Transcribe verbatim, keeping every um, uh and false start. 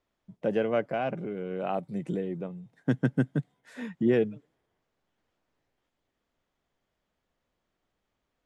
तजर्बाकार आप निकले एकदम। ये